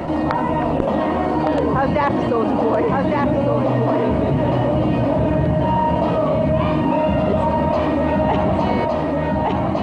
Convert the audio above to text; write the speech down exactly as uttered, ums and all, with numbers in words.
How's that for Soldier Boy? How's that for Soldier Boy?